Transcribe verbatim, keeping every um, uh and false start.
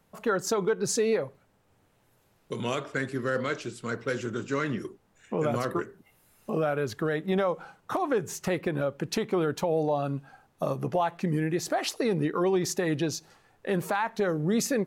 Healthcare, it's so good to see you. Well, Mark, thank you very much. It's my pleasure to join you. Well, and that's Margaret. Great. Well, that is great. You know, COVID's taken a particular toll on uh, the Black community, especially in the early stages. In fact, a recent